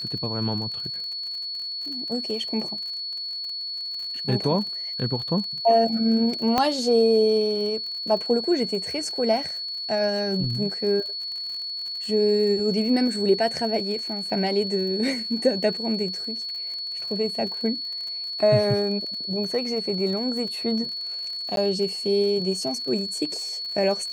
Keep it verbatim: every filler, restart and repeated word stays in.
c'était pas vraiment mon truc. Ok, je comprends. Je Et comprends. toi? Et pour toi? Euh, moi, j'ai, bah, pour le coup, j'étais très scolaire. Euh, Mhm. donc, euh, je, au début même, je voulais pas travailler. Enfin, ça m'allait de, de- d'apprendre des trucs. Je trouvais ça cool. Euh, donc, c'est vrai que j'ai fait des longues études. Euh, j'ai fait des sciences politiques. Alors,